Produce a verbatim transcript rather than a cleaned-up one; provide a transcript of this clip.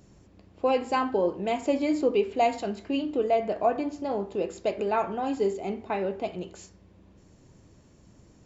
For example, messages will be flashed on screen to let the audience know to expect loud noises and pyrotechnics